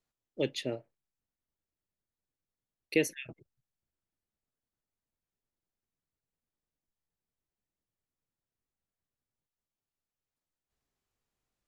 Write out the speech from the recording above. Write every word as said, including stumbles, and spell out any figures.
अच्छा। कैसा?